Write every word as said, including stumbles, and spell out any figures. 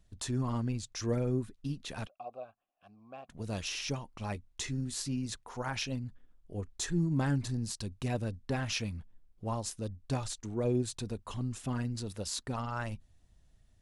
The two armies drove each at other and met with a shock like two seas crashing or two mountains together dashing, whilst the dust rose to the confines of the sky.